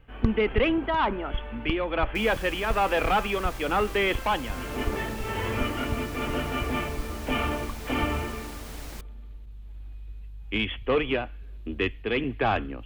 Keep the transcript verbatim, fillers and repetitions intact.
De treinta años. Biografía seriada de Radio Nacional de España. Historia de treinta años.